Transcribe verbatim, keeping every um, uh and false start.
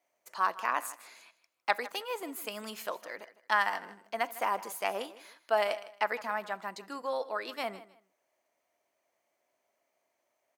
podcast, everything is insanely filtered. Um, and that's sad to say, but every time I jumped onto Google or even